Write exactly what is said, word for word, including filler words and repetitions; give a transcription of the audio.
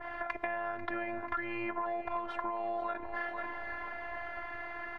Again, doing pre-roll, post-roll, and